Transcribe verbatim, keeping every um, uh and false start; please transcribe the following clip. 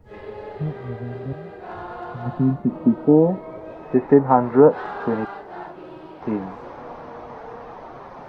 nineteen sixty-four, fifteen hundred, twenty.